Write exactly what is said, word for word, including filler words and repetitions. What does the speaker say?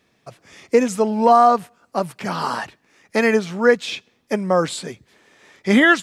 It is the love of God, and it is rich in mercy. And here's